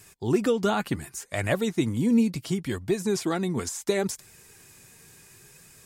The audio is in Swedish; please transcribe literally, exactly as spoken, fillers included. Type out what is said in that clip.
legal documents, and everything you need to keep your business running with Stamps.